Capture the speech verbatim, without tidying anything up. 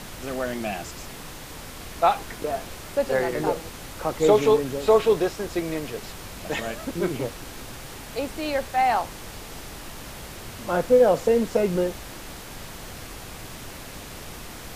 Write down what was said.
They're wearing masks. Uh, yeah. Such there a nice Caucasian social, ninjas. Social distancing ninjas. That's right. A C or fail? My fail, same segment.